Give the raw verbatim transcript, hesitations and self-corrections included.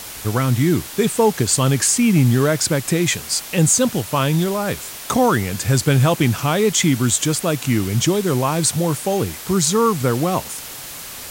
around you. They focus on exceeding your expectations and simplifying your life. Corient has been helping high achievers just like you enjoy their lives more fully, preserve their wealth,